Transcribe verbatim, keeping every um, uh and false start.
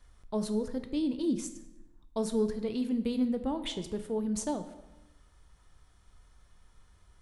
Oswald had been east. Oswald had even been in the Berkshires before himself.